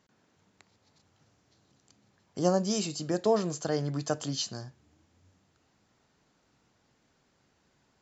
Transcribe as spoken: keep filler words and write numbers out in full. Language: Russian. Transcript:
я надеюсь у тебя тоже настроение будет отличное